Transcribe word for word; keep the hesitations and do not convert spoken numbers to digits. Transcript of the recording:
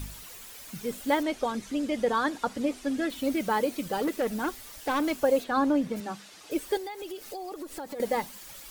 जिसलै में कौंसलिंग दे दरान अपने संघर्शें दे बारे च गल्ल करनां तां में परेशान होई जन्नां। इस कन्नै मिगी होर गुस्सा चढ़दा ऐ।